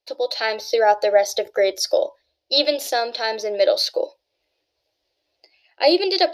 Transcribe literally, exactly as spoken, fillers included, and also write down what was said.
multiple times throughout the rest of grade school, even sometimes in middle school. I even did a